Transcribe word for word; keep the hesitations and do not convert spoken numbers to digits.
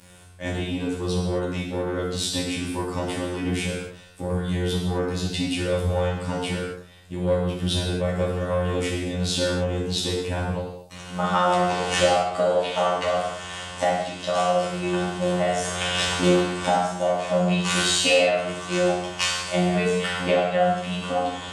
Randy Youth was awarded the Order of Distinction for Cultural Leadership for her years of work as a teacher of Hawaiian culture. The award was presented by Governor Ariyoshi in the ceremony at the state capitol. Mahalo Jako Hama. Thank you to all of you who has made it possible for me to share with you and with your young people